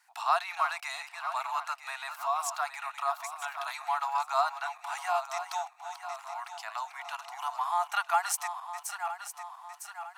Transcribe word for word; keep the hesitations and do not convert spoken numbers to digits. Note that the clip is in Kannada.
ಭಾರಿ ಮಳೆಗೆ ಪರ್ವತದ ಮೇಲೆ ಫಾಸ್ಟ್ ಆಗಿರೋ ಟ್ರಾಫಿಕ್ ನಲ್ಲಿ ಡ್ರೈವ್ ಮಾಡುವಾಗ ನಂಗೆ ಭಯ ಆಗ್ತಿತ್ತು. ರೋಡ್ ಕೆಲವು ಮೀಟರ್ ದೂರ ಮಾತ್ರ ಕಾಣಿಸ್ತಿತ್ತು.